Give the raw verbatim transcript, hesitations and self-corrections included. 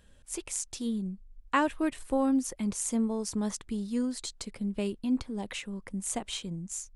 sixteen. Outward forms and symbols must be used to convey intellectual conceptions.